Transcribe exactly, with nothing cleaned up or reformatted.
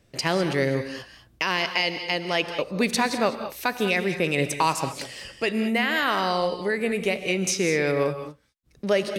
telling Drew, uh, and and like we've talked about fucking everything, and it's awesome. But now we're gonna get into like